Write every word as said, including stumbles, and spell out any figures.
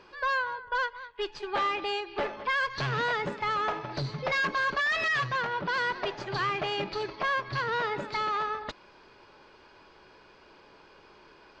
बाबा पिछवाड़े बुढ़ा खास्ता, ना बाबा ना बाबा पिछवाड़े बुढ़ा खास्ता।